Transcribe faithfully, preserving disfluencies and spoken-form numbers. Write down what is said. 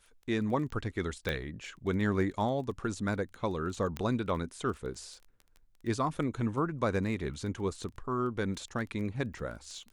in one particular stage, when nearly all the prismatic colors are blended on its surface, is often converted by the natives into a superb and striking headdress